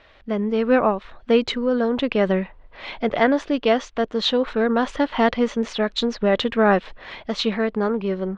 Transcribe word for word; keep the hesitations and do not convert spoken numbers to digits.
Then they were off, they two alone together, and Annesley guessed that the chauffeur must have had his instructions where to drive, as she heard none given.